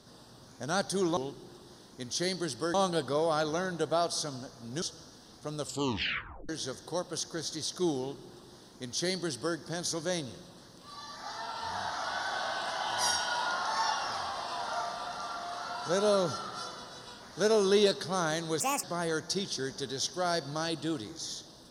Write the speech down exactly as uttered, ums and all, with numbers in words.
And not too long in Chambersburg, long ago, I learned about some news from the founders of Corpus Christi School in Chambersburg, Pennsylvania. Little, little Leah Klein was asked by her teacher to describe my duties.